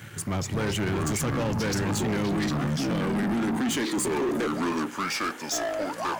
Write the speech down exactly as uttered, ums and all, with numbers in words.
It's my pleasure. Just like all veterans, you know, we uh, we really appreciate the support. We really appreciate the support.